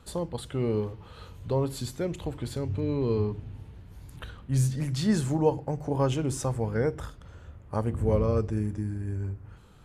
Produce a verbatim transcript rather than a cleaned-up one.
Parce que dans notre système, je trouve que c'est un peu... euh, ils, ils disent vouloir encourager le savoir-être avec, voilà, des, des,